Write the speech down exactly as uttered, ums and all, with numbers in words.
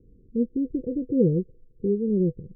If you should ever do it, here's another thing.